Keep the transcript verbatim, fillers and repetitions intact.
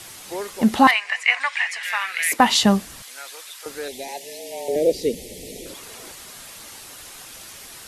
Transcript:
implying that Irnopleta farm is special.